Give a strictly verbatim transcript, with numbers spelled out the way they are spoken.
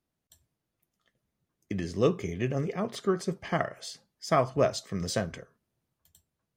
It is located on the outskirts of Paris, southwest from the center.